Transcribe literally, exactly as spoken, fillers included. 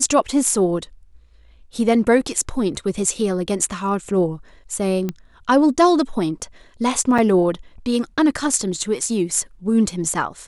dropped his sword. He then broke its point with his heel against the hard floor, saying, "I will dull the point, lest my lord, being unaccustomed to its use, wound himself."